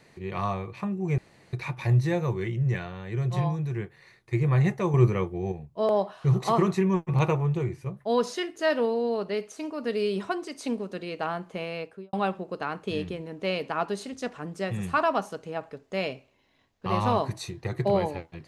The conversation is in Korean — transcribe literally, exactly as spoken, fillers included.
아, 한국에 다 반지하가 왜 있냐, 이런 어, 질문들을 되게 많이 했다고 그러더라고. 어, 혹시 그런 아, 질문 받아본 적 있어? 어, 실제로 내 친구들이, 현지 친구들이 나한테 그 영화를 보고 나한테 음, 얘기했는데, 나도 실제 반지하에서 음. 살아봤어, 대학교 때. 아, 그래서, 그치. 대학교 때 많이 어, 살지.